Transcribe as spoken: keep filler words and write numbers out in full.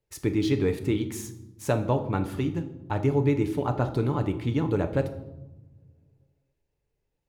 Ex-P D G de F T X, Sam Bankman-Fried, a dérobé des fonds appartenant à des clients de la plateforme.